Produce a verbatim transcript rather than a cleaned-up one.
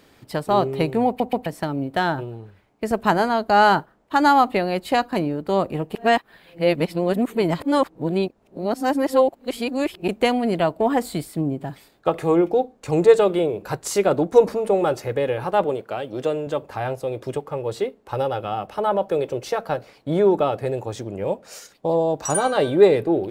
미쳐서 음. 대규모 폭풍 발생합니다. 음. 그래서 바나나가 파나마 병에 취약한 이유도 이렇게 이기 때문이라고 할 수 있습니다. 그러니까 결국 경제적인 가치가 높은 품종만 재배를 하다 보니까 유전적 다양성이 부족한 것이 바나나가 파나마병에 좀 취약한 이유가 되는 것이군요. 어, 바나나 이외에도